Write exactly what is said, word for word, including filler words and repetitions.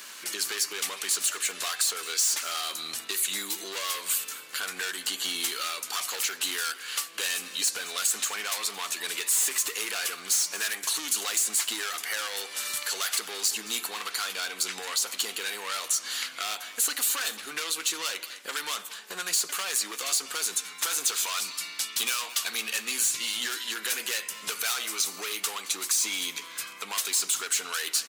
is basically a monthly subscription box service. Um, if you love kind of nerdy, geeky uh, pop culture gear, then you spend less than twenty dollars a month. You're going to get six to eight items, and that includes licensed gear, apparel, collectibles, unique, one-of-a-kind items, and more, stuff you can't get anywhere else. Uh, it's like a friend who knows what you like every month, and then they surprise you with awesome presents. Presents are fun. You know, I mean, and these, you're, you're going to get, the value is way going to exceed the monthly subscription rate.